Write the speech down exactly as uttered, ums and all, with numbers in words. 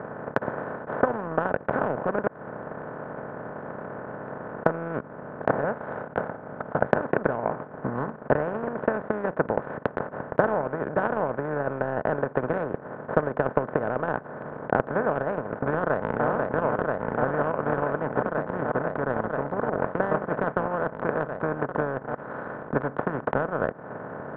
sommar kanske med en höst. Det känns ju bra. Mm. Regn känns ju jättebort. Där har vi, där har vi ju en, en liten grej som vi kan stoltsera med. Att vi har regn. Vi har regn. Ja, vi har regn. Men vi har, vi har väl inte regn. Inte mycket regn som Borås. Nej, vi kanske har ett, ett, ett lite, lite tyknare regn.